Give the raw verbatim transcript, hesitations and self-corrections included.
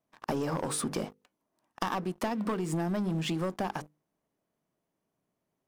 a jeho osude. A aby tak boli znamením života a